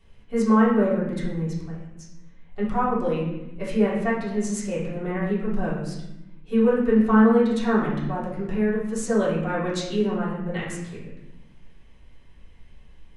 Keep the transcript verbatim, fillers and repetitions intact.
His mind wavered between these plans, and probably, if he had effected his escape in the manner he proposed, he would have been finally determined by the comparative facility by which either might have been executed.